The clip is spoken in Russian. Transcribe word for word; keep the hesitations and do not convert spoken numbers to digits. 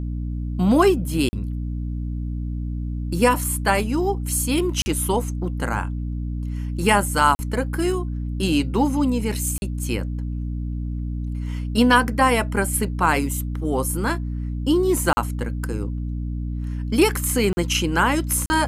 Мой день. Я встаю в семь часов утра. Я завтракаю и иду в университет. Иногда я просыпаюсь поздно и не завтракаю. Лекции начинаются